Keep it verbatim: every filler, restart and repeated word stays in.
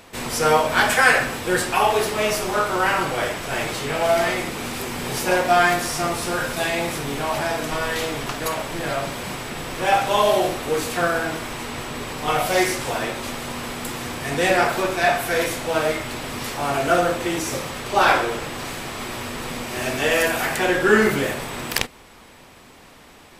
So I try to, there's always ways to work around weight things, you know what I mean? Instead of buying some certain things and you don't have the money, you don't, you know. That bowl was turned on a faceplate, and then I put that faceplate on another piece of plywood, and then I cut a groove in.